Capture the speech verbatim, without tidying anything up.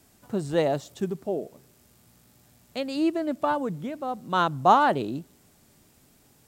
possess to the poor. And even if I would give up my body